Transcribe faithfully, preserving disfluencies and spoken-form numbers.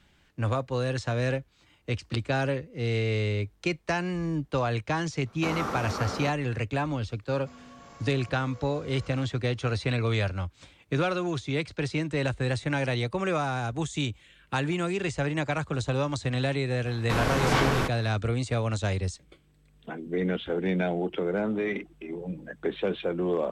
nos va a poder saber explicar eh, qué tanto alcance tiene para saciar el reclamo del sector del campo este anuncio que ha hecho recién el gobierno. Eduardo Bussi, expresidente de la Federación Agraria. ¿Cómo le va, Bussi? Albino Aguirre y Sabrina Carrasco los saludamos en el área de, de la radio pública de la provincia de Buenos Aires. Albino, Sabrina, un gusto grande y un especial saludo